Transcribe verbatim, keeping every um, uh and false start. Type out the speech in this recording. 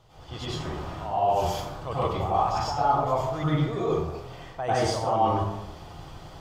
history of Cote d'Ivoire. I started off pretty good based on